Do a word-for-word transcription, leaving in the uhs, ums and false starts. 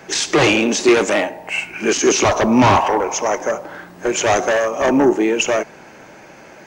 explains the event. It's, it's like a model. It's like a, it's like a, a movie. It's like